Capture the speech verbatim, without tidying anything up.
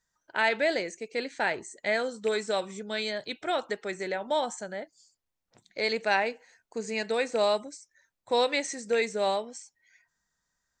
Aí, beleza, o que que ele faz? É os dois ovos de manhã e pronto, depois ele almoça, né? Ele vai, cozinha dois ovos, come esses dois ovos,